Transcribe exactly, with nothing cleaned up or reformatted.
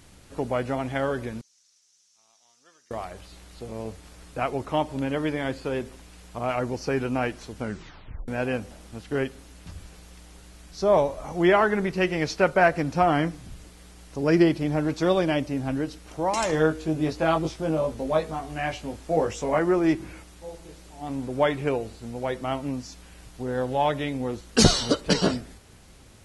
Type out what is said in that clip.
by John Harrigan uh, on river drives. So that will complement everything I said. Uh, I will say tonight. So thank you for that in. That's great. So we are going to be taking a step back in time to late eighteen hundreds, early nineteen hundreds, prior to the establishment of the White Mountain National Forest. So I really focused on the White Hills and the White Mountains, where logging was, was taking